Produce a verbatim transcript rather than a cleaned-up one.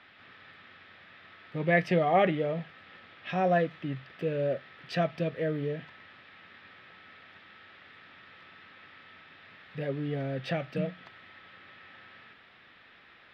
Go back to our audio, highlight the, the chopped up area that we uh, chopped up.